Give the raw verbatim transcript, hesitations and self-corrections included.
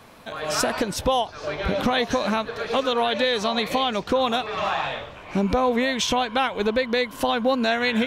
Second spot, but Craig Cook have other ideas on the final corner, and Bellevue strike back with a big, big five one there in.